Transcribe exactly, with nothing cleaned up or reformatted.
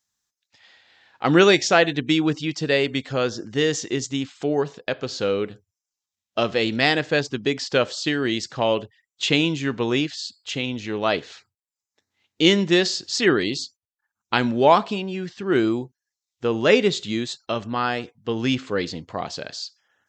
I'm really excited to be with you today because this is the fourth episode of a Manifest the Big Stuff series called Change Your Beliefs, Change Your Life. In this series, I'm walking you through the latest use of my belief raising process.